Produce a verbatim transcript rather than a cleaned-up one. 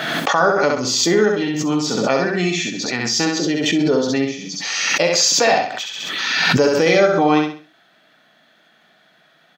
part of the sphere of influence of other nations and sensitive to those nations, expect that they are going